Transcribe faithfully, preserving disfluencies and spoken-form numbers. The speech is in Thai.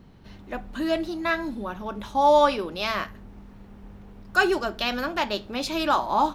แล้วเพื่อนที่นั่งหัวโทนโท่อยู่เนี่ยก็อยู่กับแกมาตั้งแต่เด็กไม่ใช่หรอ